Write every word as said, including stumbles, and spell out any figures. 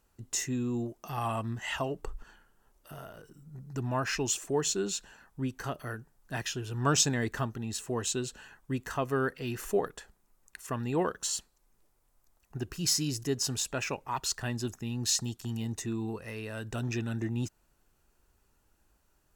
to um, help uh, the Marshals' forces, reco- or actually it was a mercenary company's forces, recover a fort from the orcs. The P Cs did some special ops kinds of things, sneaking into a uh, dungeon underneath.